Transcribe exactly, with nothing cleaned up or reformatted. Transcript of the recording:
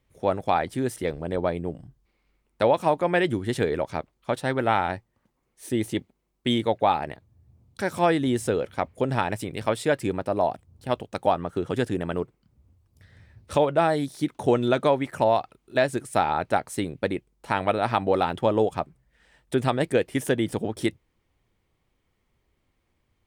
ขวนขวายชื่อเสียงมาในวัยหนุ่มแต่ว่าเขาก็ไม่ได้อยู่เฉยๆหรอกครับเขาใช้เวลาสี่สิบปีกว่าๆเนี่ยค่อยๆรีเสิร์ชครับค้นหาในสิ่งที่เขาเชื่อถือมาตลอดที่เขาตกตะกอนมาคือเขาเชื่อถือในมนุษย์เขาได้คิดค้นแล้วก็วิเคราะห์และศึกษาจากสิ่งประดิษฐ์ทางวัฒนธรรมโบราณทั่วโลกครับจนทำให้เกิดทฤษฎีสมคบคิด